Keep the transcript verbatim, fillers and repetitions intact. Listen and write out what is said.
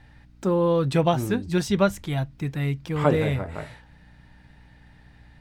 と女バス、うん、女子バスケやってた影響で、はいはいはいはい、